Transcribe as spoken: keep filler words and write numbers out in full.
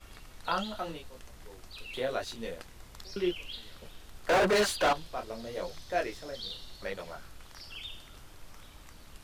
आं आंनि गन्थंखौ खोबथेयालासिनो garbage damp बारलांनायाव गारि सालायनो हानाय नङा।